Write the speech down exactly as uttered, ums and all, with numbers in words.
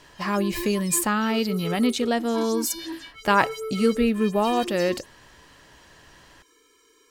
how you feel inside and your energy levels, that you'll be rewarded.